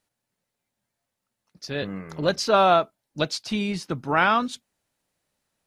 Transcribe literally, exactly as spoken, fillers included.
That's it. Mm. Let's uh let's tease the Browns